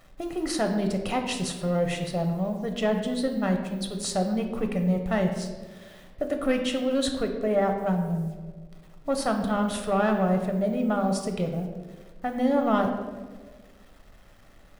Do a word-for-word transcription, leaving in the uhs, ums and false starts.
Thinking suddenly to catch this ferocious animal, the judges and matrons would suddenly quicken their pace, but the creature would as quickly outrun them, or sometimes fly away for many miles together, and then alight